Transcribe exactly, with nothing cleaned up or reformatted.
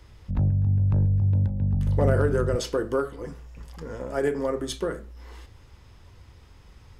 When I heard they were going to spray Berkeley, uh, I didn't want to be sprayed.